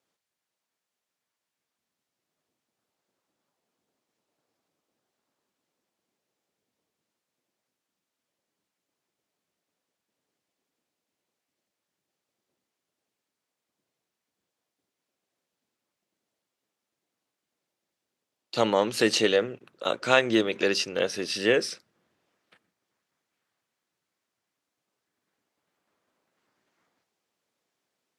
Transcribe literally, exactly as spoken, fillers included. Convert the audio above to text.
Tamam, seçelim. Ha, Hangi yemekler içinden seçeceğiz?